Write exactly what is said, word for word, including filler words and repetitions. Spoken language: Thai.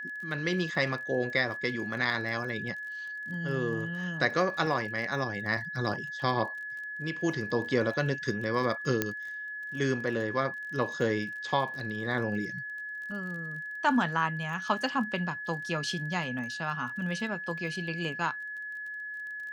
มันไม่มีใครมาโกงแกหรอก แกอยู่มานานแล้ว อะไรอย่างเงี้ย อืเออ แต่ม ก็อร่อยไหม อร่อยนะ อร่อย ชอบ นี่พูดถึงโตเกียวแล้วก็นึกถึงเลยว่าแบบ เออ ลืมไปเลยว่าเราเคยชอบอันนี้หน้าโรงเรียน เออ แต่เหมือนร้านเนี้ย เขาจะทำเป็นแบบโตเกียวชิ้นใหญ่หน่อยใช่เปล่าคะ? มันไม่ใช่แบบโตเกียวชิ้นเล็ก ๆ อะ